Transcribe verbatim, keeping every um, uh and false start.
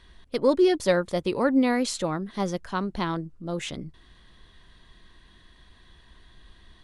It will be observed that the ordinary storm has a compound motion.